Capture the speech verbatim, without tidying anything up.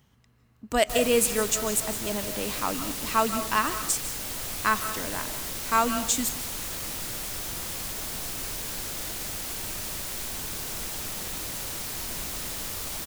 But it is your choice at the end of the day how you how you act after that, how you choose.